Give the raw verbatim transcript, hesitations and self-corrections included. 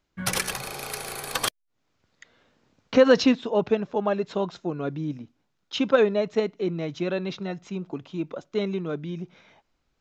Kaizer Chiefs to open formally talks for Nwabili. Chippa United and Nigeria national team goalkeeper Stanley Nwabili